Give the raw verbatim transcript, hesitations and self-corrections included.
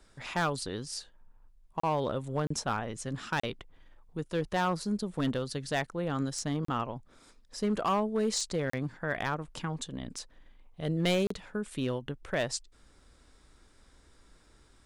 houses, all of one size and height, with their thousands of windows exactly on the same model, seemed always staring her out of countenance, and made her feel depressed